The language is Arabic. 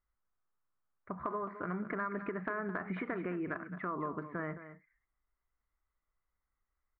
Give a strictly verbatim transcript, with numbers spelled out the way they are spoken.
طب خلاص انا ممكن اعمل كده فعلا بقى في الشتاء الجاي بقى ان شاء الله. بس